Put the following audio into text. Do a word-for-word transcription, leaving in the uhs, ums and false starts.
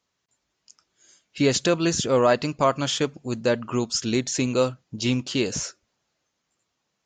He established a writing partnership with that group's lead singer, Jim Keays.